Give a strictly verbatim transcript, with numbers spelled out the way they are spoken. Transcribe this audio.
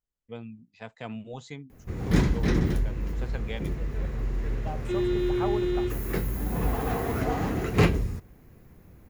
تقريباً مش عارف كام موسم شفته كله، كان مسلسل جامد. طب شفت التحول بتاع شخصية